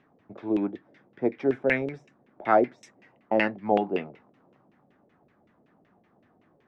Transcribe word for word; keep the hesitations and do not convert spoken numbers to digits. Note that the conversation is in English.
include picture frames, pipes, and molding.